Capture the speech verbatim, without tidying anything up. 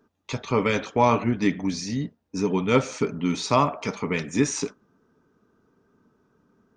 quatre-vingt-trois rue des Gouzis, zéro neuf, deux cent quatre-vingt-dix